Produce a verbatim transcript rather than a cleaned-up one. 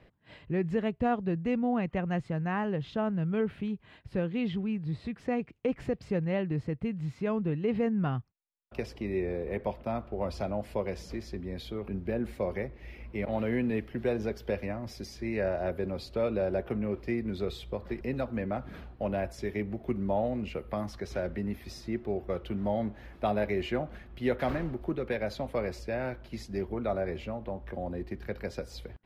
Le directeur de Démo International, Sean Murphy, se réjouit du succès exceptionnel de cette édition de l'événement. Qu'est-ce qui est important pour un salon forestier, c'est bien sûr une belle forêt. Et on a eu une des plus belles expériences ici à, à Venosta. La, la communauté nous a supporté énormément. On a attiré beaucoup de monde. Je pense que ça a bénéficié pour uh, tout le monde dans la région. Puis il y a quand même beaucoup d'opérations forestières qui se déroulent dans la région, donc on a été très, très satisfaits.